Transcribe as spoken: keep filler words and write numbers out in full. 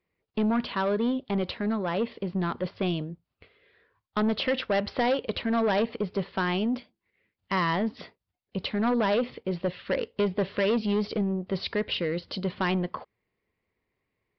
Immortality and eternal life is not the same. On the church website, eternal life is defined as eternal life is the, fra- is the phrase used in the scriptures to define the